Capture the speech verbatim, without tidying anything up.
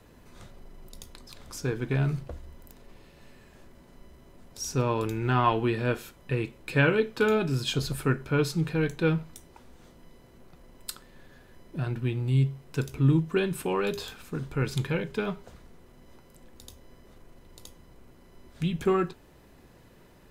Save again. So now we have a character. This is just a third person character. And we need the blueprint for it, third person character. Viewport.